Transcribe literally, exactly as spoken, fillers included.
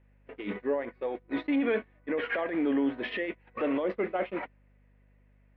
he's growing. So you see him, you know, starting to lose the shape. The noise reduction